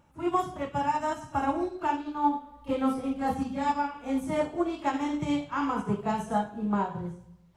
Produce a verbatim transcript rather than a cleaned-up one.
Fuimos preparadas para un camino que nos encasillaba en ser únicamente amas de casa y madres.